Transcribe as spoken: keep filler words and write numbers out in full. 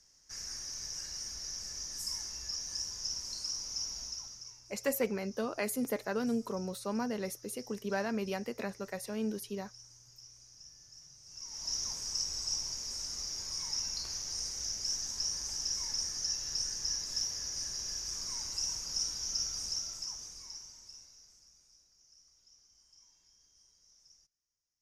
Este segmento es insertado en un cromosoma de la especie cultivada mediante translocación inducida.